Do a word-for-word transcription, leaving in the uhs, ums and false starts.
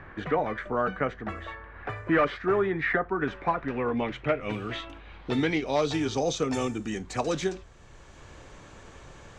these dogs for our customers. The Australian Shepherd is popular amongst pet owners. The Mini Aussie is also known to be intelligent,